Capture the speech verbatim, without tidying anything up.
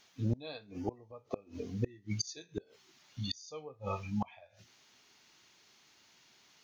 Nnan bu lbaṭel ma ibges-d, yessawaḍ ɣer lmuḥal.